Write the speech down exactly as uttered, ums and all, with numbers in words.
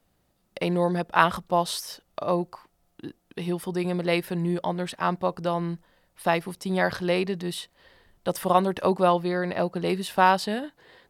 enorm heb aangepast. Ook heel veel dingen in mijn leven nu anders aanpak dan vijf of tien jaar geleden. Dus dat verandert ook wel weer in elke levensfase.